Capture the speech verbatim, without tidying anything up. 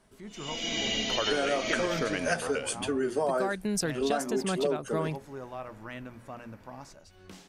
There are current efforts to revive the gardens are just as much about growing. Hopefully a lot of random fun in the process.